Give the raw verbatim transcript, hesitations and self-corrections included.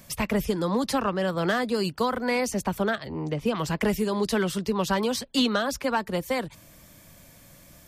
está creciendo mucho, Romero Donayo y Cornes, esta zona, decíamos, ha crecido mucho en los últimos años y más que va a crecer.